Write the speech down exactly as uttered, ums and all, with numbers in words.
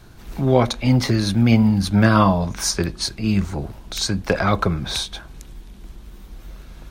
"What enters men's mouths that it's evil," said the alchemist.